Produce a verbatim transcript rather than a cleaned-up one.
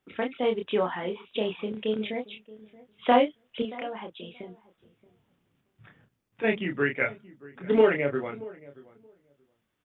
conference over to your host, Jason Gingerich. So, please go ahead, Jason. Thank you, Brika. Good morning, everyone.